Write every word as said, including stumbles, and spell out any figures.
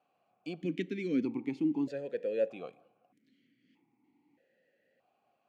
¿Y por qué te digo esto? Porque es un consejo que te doy a ti hoy.